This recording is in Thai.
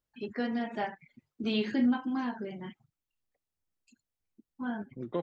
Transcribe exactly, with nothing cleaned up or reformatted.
พี่ก็น่าจะดีขึ้นมากๆเลยนะว่ามันก็